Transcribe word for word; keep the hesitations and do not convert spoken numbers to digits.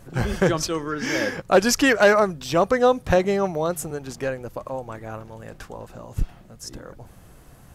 He jumped over his head. I just keep. I, I'm jumping him, pegging him once, and then just getting the. Fu oh my god! I'm only at twelve health. That's terrible.